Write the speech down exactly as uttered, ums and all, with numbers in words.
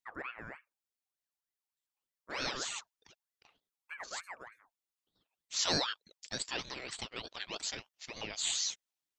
Sí, está bien, está bien, está bien,